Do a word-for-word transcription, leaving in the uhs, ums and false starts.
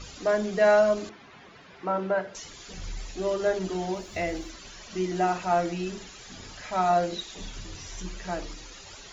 Mandar Mamat, Roland Goh and Bilahari Kausikan.